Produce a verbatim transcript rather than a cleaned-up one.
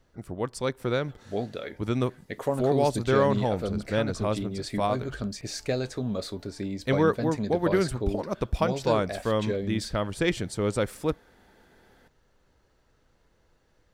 and for what it's like for them Waldo, within the four walls of their own homes, as men, as husbands, as fathers. Overcomes his skeletal muscle disease and by we're, inventing we're, a what we're doing is we're pulling out the punchlines from Jones. These conversations. So as I flip